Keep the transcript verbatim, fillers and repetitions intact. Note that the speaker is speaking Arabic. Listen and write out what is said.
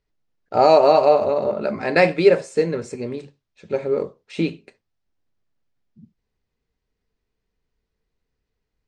اه اه اه اه آه. لا مع انها كبيره في السن بس جميله، شكلها حلو قوي شيك.